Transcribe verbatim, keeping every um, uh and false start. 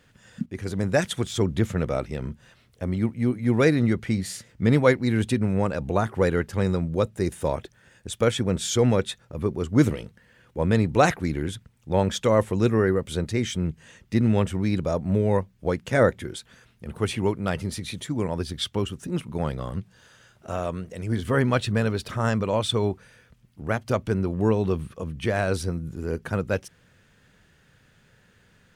Because, I mean, that's what's so different about him. I mean, you, you, you write in your piece, many white readers didn't want a black writer telling them what they thought, especially when so much of it was withering, while many black readers, long starved for literary representation, didn't want to read about more white characters. And, of course, he wrote in nineteen sixty-two when all these explosive things were going on. Um, and he was very much a man of his time, but also wrapped up in the world of, of jazz and the kind of that